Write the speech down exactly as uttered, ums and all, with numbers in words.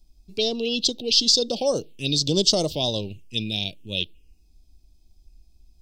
Bam really took what she said to heart and is going to try to follow in that, like,